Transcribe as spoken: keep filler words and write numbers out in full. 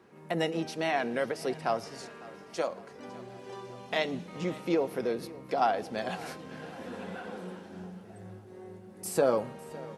And then each man nervously tells his joke. And you feel for those guys, man. So,